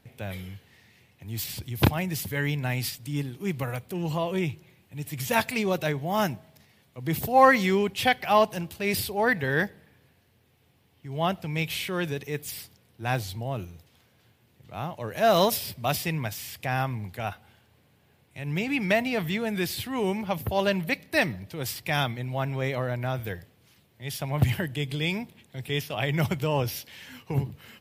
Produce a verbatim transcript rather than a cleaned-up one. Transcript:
them. And you you find this very nice deal. Uy, baratuha, uy. And it's exactly what I want. But before you check out and place order, you want to make sure that it's lazmol. Diba? Or else, basin mas-scam ka. And maybe many of you in this room have fallen victim to a scam in one way or another. Okay, some of you are giggling. Okay, so I know those who